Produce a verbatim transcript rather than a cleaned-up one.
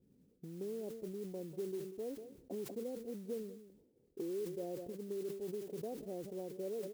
मैं अपनी मंजिल ऊपर कुशला पुज्जङ। ए बैठक मेरे भविख दा फैसला करे।